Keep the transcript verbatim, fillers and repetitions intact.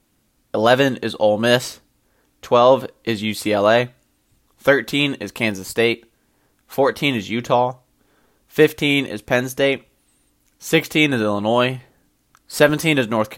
eleven is Ole Miss. twelve is U C L A. thirteen is Kansas State. fourteen is Utah. fifteen is Penn State. sixteen is Illinois. seventeen is North